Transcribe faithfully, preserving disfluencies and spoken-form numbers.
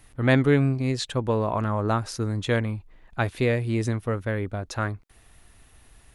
Remembering his trouble on our last southern journey, I fear he is in for a very bad time.